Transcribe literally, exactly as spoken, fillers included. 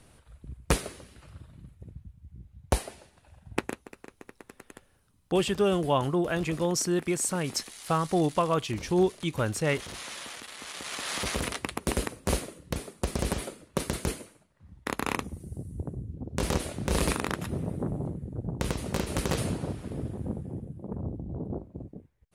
波士顿网络安全公司 BitSight 发布报告指出，一款在